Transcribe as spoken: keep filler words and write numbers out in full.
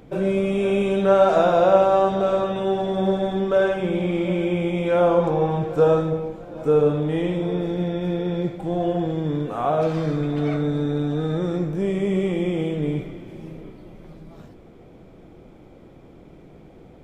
الذين آمنوا من يرتد منكم عن